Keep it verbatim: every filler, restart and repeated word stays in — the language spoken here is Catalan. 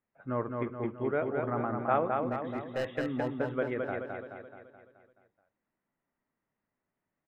En horticultura ornamental n'existeixen moltes varietats.